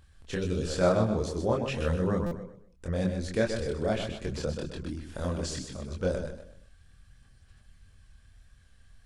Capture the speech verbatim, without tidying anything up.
Gingerly sat on was the one chair in the room. The man whose guest had rashly consented to be found a seat on his bed.